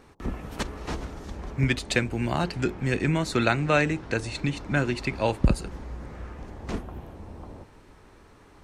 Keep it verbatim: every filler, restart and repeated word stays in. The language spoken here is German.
Mit Tempomat wird mir immer so langweilig, dass ich nicht mehr richtig aufpasse.